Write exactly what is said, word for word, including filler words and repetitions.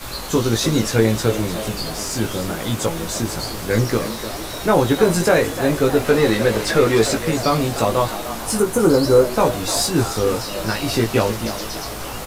做这个心理测验，测出你自己适合哪一种的市场人格。那我觉得更是在人格的分裂里面的策略，是可以帮你找到这个这个人格到底适合哪一些标的。